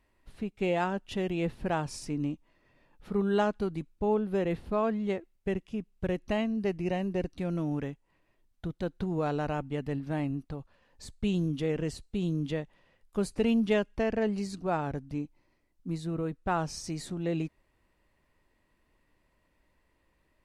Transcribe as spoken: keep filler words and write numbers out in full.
Fiche aceri e frassini, frullato di polvere e foglie per chi pretende di renderti onore. Tutta tua la rabbia del vento, spinge e respinge, costringe a terra gli sguardi. Misuro i passi sulle litanie